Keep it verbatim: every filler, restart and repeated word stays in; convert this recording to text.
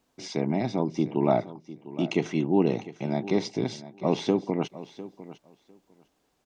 S M S al titular i que figure en aquestes el seu corresponent.